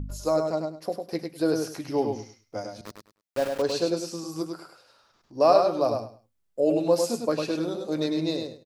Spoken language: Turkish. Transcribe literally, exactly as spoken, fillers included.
zaten çok tek düze ve sıkıcı olur bence. Yani başarısızlıklarla olması başarının önemini